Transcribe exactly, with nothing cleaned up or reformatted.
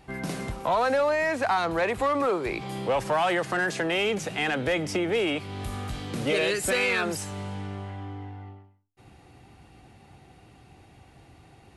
All I know is I'm ready for a movie. Well, for all your furniture needs and a big T V, get, get it at Sam's. Sam's.